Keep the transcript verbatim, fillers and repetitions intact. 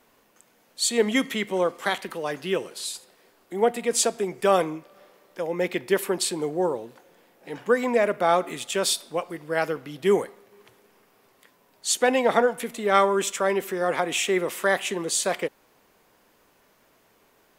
C M U people are practical idealists. We want to get something done that will make a difference in the world, and bringing that about is just what we'd rather be doing. Spending one hundred fifty hours trying to figure out how to shave a fraction of a second